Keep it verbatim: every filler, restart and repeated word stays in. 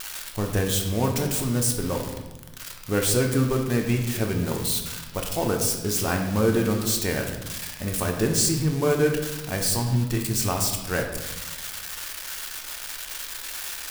For there is more dreadfulness below. Where Sir Gilbert may be, heaven knows, but Hollis is lying murdered on the stair, and if I didn't see him murdered, I saw him take his last breath.